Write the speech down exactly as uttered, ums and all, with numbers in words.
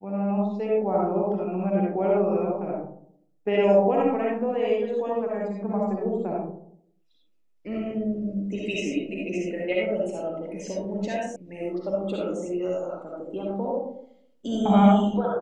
Bueno, no sé cuál otra, no me recuerdo de otra. Pero bueno, por ejemplo, de ellos, ¿cuál es la canción que más te gusta? Mm, difícil, difícil, tendría que pensarlo porque son muchas. Me gusta mucho lo que he seguido bastante tiempo. Ajá. Y bueno,